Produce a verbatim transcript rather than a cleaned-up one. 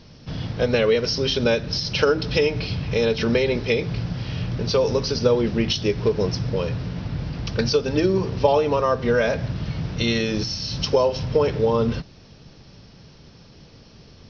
And there we have a solution that's turned pink and it's remaining pink, and so it looks as though we've reached the equivalence point. And so the new volume on our burette is twelve point one